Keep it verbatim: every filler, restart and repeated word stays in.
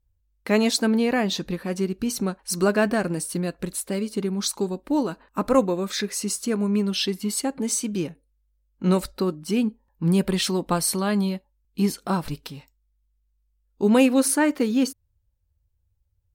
Конечно, мне и раньше приходили письма с благодарностями от представителей мужского пола, опробовавших систему минус шестьдесят на себе. Но в тот день мне пришло послание из Африки. У моего сайта есть